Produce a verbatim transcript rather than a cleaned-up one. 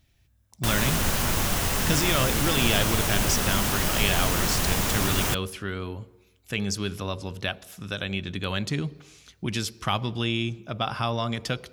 learning. Because, you know, really, I would have had to sit down for you know, eight hours to, to really go through things with the level of depth that I needed to go into, which is probably about how long it took